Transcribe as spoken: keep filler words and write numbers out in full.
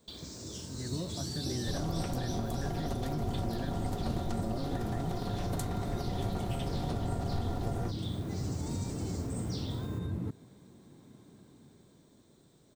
Llegó a ser liderado por el magnate Wayne Fondelano, fundador de Nike.